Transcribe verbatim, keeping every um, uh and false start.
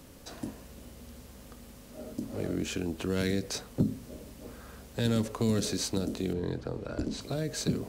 Maybe we shouldn't drag it. And of course it's not doing it on that, like so.